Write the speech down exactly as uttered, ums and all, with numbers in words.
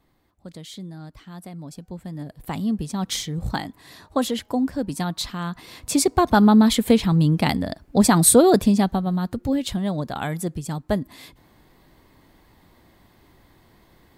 或者是呢他在某些部分的反应比较迟缓，或者是功课比较差，其实爸爸妈妈是非常敏感的。我想所有天下爸爸妈妈都不会承认我的儿子比较笨。